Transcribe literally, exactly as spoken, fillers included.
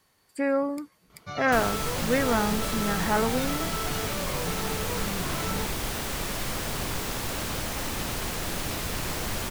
Still airs reruns near Halloween.